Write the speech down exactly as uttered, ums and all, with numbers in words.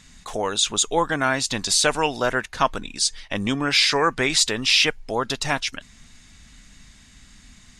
Corps was organized into several lettered companies and numerous shore-based and shipboard detachments.